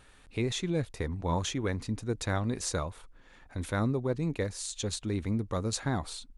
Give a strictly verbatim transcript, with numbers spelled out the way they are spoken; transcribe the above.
Here she left him while she went into the town itself, and found the wedding guests just leaving the brother's house.